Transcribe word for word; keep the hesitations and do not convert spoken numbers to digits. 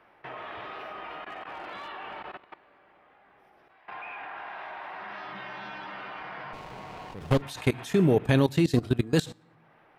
It helps kick two more penalties, including this